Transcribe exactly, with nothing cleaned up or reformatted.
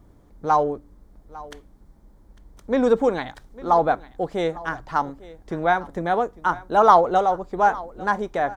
เราเราไม่รู้จะพูดไงอ่ะเราแบบโอเคอ่ะทำถึงแม้ถึงแม้ว่าอ่ะแล้วเราแล้วเราก็คิดว่าหน้าที่แก